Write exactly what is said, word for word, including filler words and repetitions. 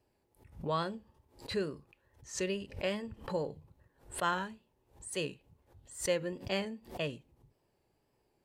one, two, three, and four, five, six, seven, and eight.